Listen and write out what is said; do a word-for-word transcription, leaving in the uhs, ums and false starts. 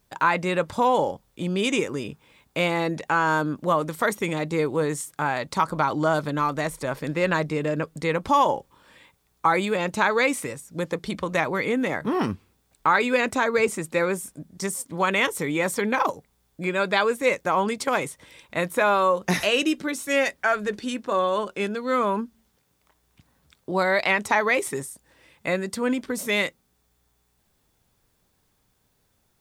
I did a poll immediately. And, um, well, the first thing I did was uh, talk about love and all that stuff. And then I did a, did a poll. Are you anti-racist with the people that were in there? Mm. Are you anti-racist? There was just one answer, yes or no. You know, that was it, the only choice. And so eighty percent of the people in the room were anti-racist. And the twenty percent